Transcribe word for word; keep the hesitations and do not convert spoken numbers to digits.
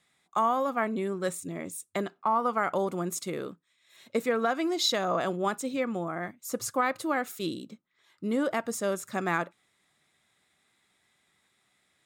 all of our new listeners and all of our old ones too. If you're loving the show and want to hear more, subscribe to our feed. New episodes come out